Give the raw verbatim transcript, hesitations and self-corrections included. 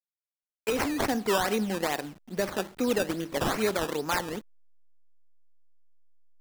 És un santuari modern, de factura d'imitació del romànic,